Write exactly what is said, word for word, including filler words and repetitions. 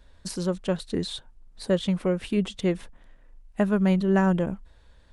of justice searching for a fugitive ever made louder.